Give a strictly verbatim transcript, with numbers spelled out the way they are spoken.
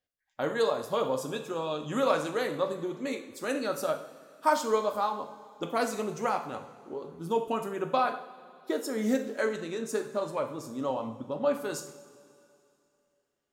I realized, you realize it rained, nothing to do with me. It's raining outside. The price is going to drop now. Well, there's no point for me to buy. Gets there, he hid everything. He didn't say, tell his wife, listen, you know, I'm my fist.